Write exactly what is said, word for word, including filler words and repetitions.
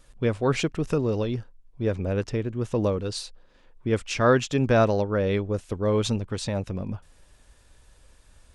We have worshipped with the lily, we have meditated with the lotus, we have charged in battle array with the rose and the chrysanthemum.